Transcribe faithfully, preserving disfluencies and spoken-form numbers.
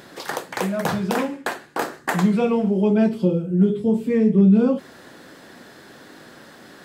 Et à présent, nous allons vous remettre le trophée d'honneur.